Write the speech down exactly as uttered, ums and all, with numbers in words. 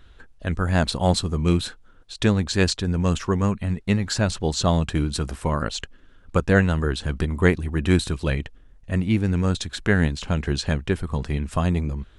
and perhaps also the moose, still exist in the most remote and inaccessible solitudes of the forest, but their numbers have been greatly reduced of late, and even the most experienced hunters have difficulty in finding them.